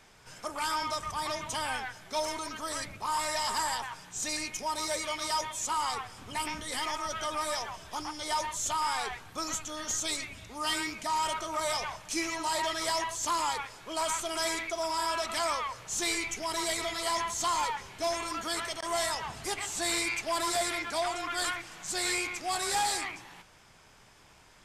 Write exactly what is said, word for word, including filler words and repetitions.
Around the final turn, Golden Greek by a half. Z twenty-eight on the outside. Landy Hanover at the rail. On the outside, Booster Seat. Rain God at the rail. Q Light on the outside. Less than an eighth of a mile to go. Z twenty-eight on the outside. Golden Greek at the rail. It's Z twenty-eight and Golden Greek. Z twenty-eight.